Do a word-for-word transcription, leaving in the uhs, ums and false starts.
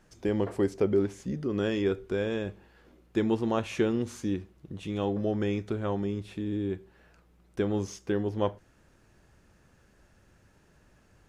sistema que foi estabelecido, né? E até temos uma chance de em algum momento realmente temos, termos uma